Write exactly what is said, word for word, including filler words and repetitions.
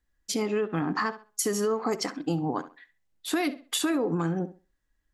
一些日本人他其实都会讲英文，所以所以我们